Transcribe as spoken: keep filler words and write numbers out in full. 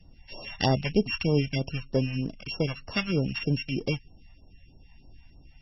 uh, the big story that has been sort of covering since the